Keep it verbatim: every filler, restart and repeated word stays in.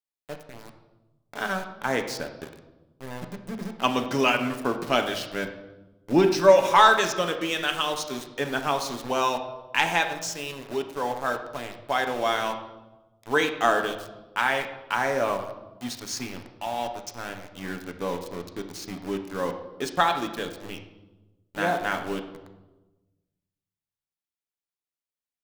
That's fine. Uh, I accept it. I'm a glutton for punishment. Woodrow Hart is going to be in the house as, in the house as well. I haven't seen Woodrow Hart play in quite a while. Great artist. I I uh, used to see him all the time years ago, so it's good to see Woodrow. It's probably just me, not yeah. not Wood.